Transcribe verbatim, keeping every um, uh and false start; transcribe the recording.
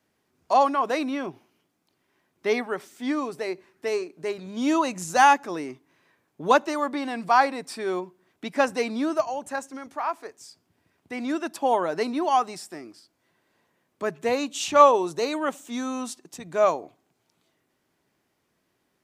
Oh, no, they knew. They refused. They, they, they knew exactly what they were being invited to because they knew the Old Testament prophets. They knew the Torah. They knew all these things. But they chose, they refused to go.